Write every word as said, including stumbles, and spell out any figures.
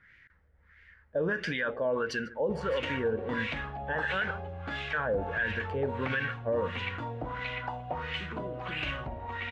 Eletria Carleton also appeared in An Unchild as the cave woman Hearth.